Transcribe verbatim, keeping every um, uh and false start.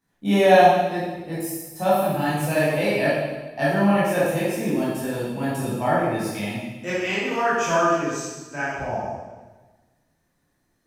Yeah, it it's tough in hindsight. Hey, ev everyone except Hixie went to went to the party this game. If Andujar charges that ball